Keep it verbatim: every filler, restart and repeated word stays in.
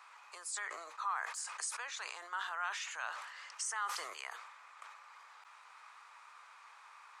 in certain parts, especially in Maharashtra, South India.